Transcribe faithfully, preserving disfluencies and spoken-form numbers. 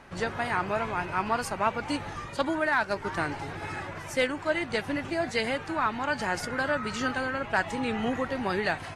आमर सभापति सब बेले आग को था तेणुक डेफिनेटली जेहेतु आमर झारसुगुड़ार विजु जनता दल प्रार्थी मु गोटे महिला